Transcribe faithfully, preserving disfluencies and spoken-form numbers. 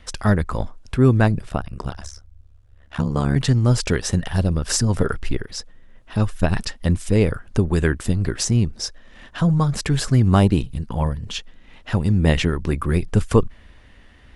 Article through a magnifying glass. How large and lustrous an atom of silver appears. How fat and fair the withered finger seems. How monstrously mighty an orange. How immeasurably great the foot.